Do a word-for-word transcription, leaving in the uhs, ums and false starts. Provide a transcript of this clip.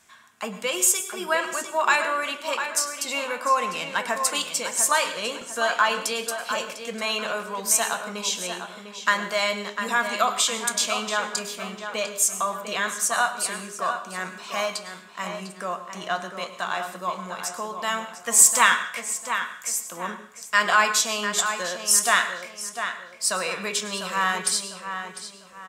I basically I went basically with what I'd already picked already to do the recording in. Like, I've tweaked it slightly, but I did pick the main overall setup initially, and then you have the option to change out different bits of the amp setup. So you've got the amp head, and you've got the other bit that I've forgotten what it's called now. The stack. The stack's the one. And I changed the stack. So it originally had